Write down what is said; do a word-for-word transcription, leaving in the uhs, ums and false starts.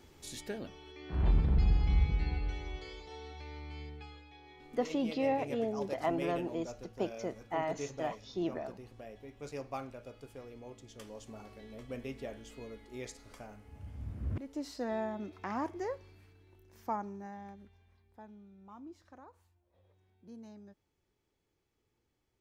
te stellen. The figure in the emblem is depicted as the hero. Ik was heel bang dat dat te veel emoties zou losmaken. Ik ben dit jaar dus voor het eerst gegaan. Dit is uh, aarde van, uh, van Mammy's graf. Die nemen